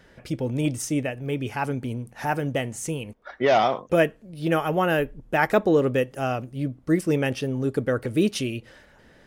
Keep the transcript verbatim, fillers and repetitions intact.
people need to see that maybe haven't been haven't been seen. Yeah. But, you know, I want to back up a little bit. Uh, you briefly mentioned Luca Bercovici.